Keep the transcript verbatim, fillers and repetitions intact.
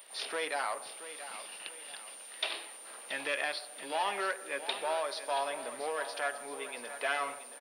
straight out, and that as longer that the ball is falling, the more it starts moving in the down